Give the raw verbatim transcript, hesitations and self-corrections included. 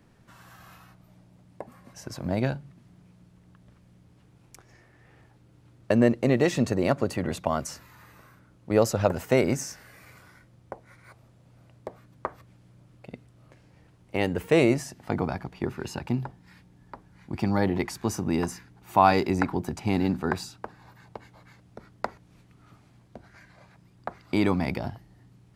This is omega. And then in addition to the amplitude response, we also have the phase. Okay. And the phase, if I go back up here for a second, we can write it explicitly as phi is equal to tan inverse eight omega